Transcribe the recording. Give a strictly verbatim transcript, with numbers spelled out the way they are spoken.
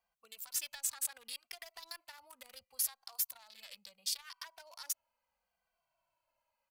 Universitas Hasanuddin kedatangan tamu dari Pusat Australia Indonesia atau